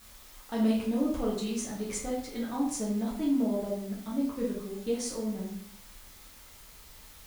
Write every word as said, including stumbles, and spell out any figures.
I make no apologies and expect in answer nothing more than an unequivocal yes or no.